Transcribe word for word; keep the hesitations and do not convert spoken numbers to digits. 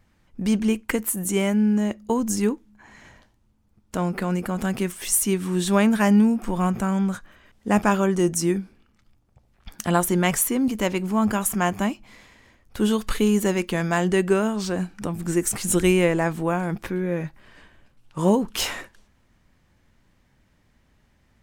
biblique quotidienne audio. Donc, on est content que vous puissiez vous joindre à nous pour entendre la parole de Dieu. Alors, c'est Maxime qui est avec vous encore ce matin, toujours prise avec un mal de gorge, donc vous excuserez la voix un peu euh, rauque.